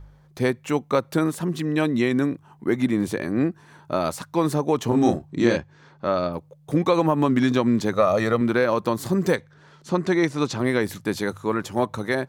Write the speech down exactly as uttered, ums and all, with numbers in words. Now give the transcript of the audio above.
대쪽 같은 삼십 년 예능 외길 인생, 아, 사건 사고 전무, 예, 아, 공과금 한번 밀린 점 제가 여러분들의 어떤 선택 선택에 있어서 장애가 있을 때 제가 그거를 정확하게